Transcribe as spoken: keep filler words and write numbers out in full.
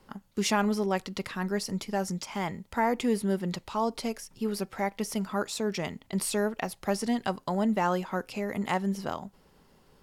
Bouchon was elected to Congress in two thousand ten. Prior to his move into politics, he was a practicing heart surgeon and served as president of Owen Valley Heart Care in Evansville.